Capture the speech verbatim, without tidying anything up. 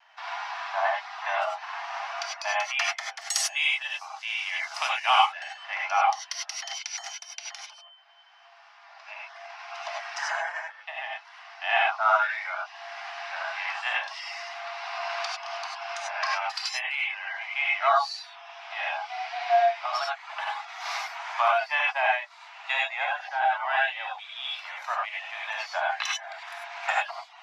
But, uh, I need, I need to see your foot on that thing off. Now, all you got is this. I don't say either. Anything else? Yeah. But since I did the other side around, it'll be easier for me to do this side.